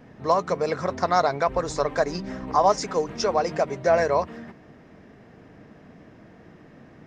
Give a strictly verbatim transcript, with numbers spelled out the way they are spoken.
block Belghar थाना रंगापुर सरकारी आवासिक उच्च बालिका विद्यालय